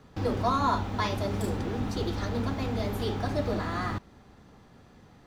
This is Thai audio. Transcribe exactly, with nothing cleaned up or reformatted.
หนูก็ไปจนถึงฉีดอีกครั้งหนึ่งก็เป็นเดือนสิบก็คือตุลา